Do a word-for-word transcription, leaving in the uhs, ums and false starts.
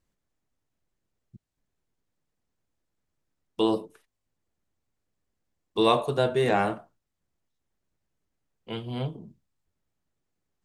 Blo- Bloco da B A. Uhum.